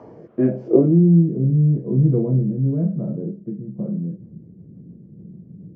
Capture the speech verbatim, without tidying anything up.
It's only only only the one in N U S lah that's taking part in it.